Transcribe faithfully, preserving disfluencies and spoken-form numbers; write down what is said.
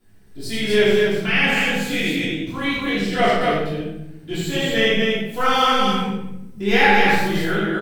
to see this massive city, pre-constructed, descending from the atmosphere